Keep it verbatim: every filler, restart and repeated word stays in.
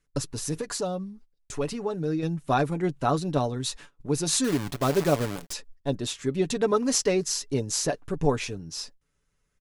A specific sum, twenty-one million five hundred thousand dollars, was assumed by the government and distributed among the states in set proportions.